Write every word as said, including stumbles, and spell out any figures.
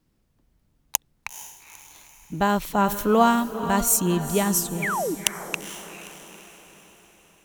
Bafafloa basie biaso.